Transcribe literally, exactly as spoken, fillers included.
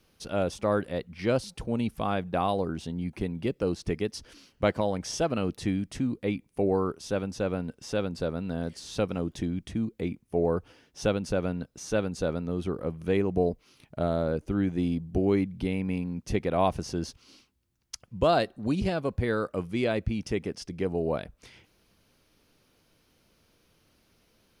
Uh, start at just twenty-five dollars, and you can get those tickets by calling seven oh two, two eight four, seven seven seven seven. That's seven oh two, two eight four, seven seven seven seven. Those are available uh, through the Boyd Gaming ticket offices. But we have a pair of V I P tickets to give away.